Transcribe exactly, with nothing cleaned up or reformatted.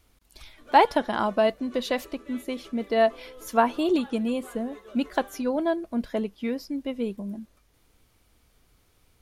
Weitere Arbeiten beschäftigten sich mit der Swahili-Genese, Migrationen und religiösen Bewegungen.